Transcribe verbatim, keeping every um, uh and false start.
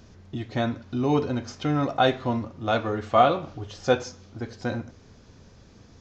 you can load an external icon library file which sets the,